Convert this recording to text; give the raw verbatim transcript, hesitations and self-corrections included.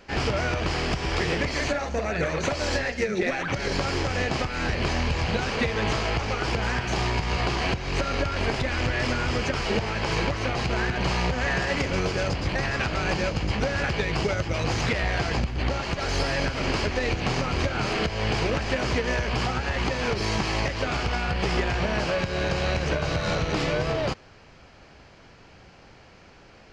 Pick yourself on know something that you can put your butt on it fine. The demons of our past. Sometimes we can't remember just what we're so bad. And you do, and I do, then I think we're both scared. But just remember, if things fuck up, well, I still care, I do. It's all up to you.